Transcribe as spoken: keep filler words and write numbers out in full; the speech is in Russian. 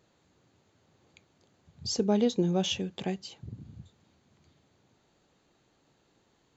соболезную вашей утрате